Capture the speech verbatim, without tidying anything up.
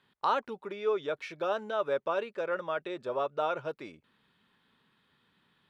આ ટુકડીઓ યક્ષગાનના વેપારીકરણ માટે જવાબદાર હતી.